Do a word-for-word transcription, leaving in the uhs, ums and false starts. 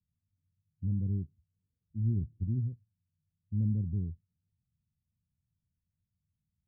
number ایک یہ free ہے، نمبر دو